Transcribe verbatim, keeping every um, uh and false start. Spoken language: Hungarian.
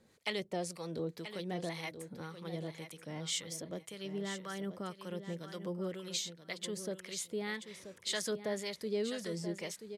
Előtte azt gondoltuk, Előtte hogy meg lehet a magyar atlétika első szabadtéri világbajnoka, akkor ott még a dobogóról is lecsúszott Krisztián, és azóta azért ugye üldözzük ezt